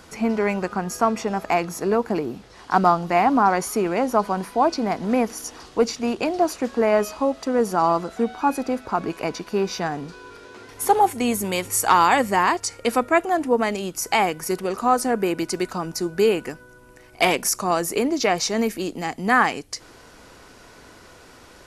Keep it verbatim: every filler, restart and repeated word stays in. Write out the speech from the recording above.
hindering the consumption of eggs locally. Among them are a series of unfortunate myths which the industry players hope to resolve through positive public education. Some of these myths are that if a pregnant woman eats eggs, it will cause her baby to become too big. Eggs cause indigestion if eaten at night.